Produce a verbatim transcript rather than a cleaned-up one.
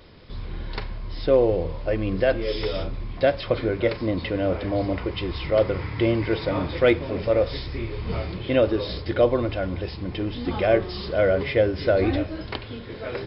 So, I mean, that's that's what we're getting into now at the moment, which is rather dangerous and frightful for us. You know, this, the government aren't listening to us, the guards are on Shell's side.